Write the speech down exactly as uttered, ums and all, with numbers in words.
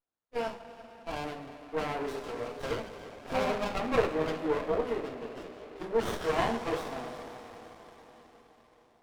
when I was a director, I remember when you were older than me, you were strong personality.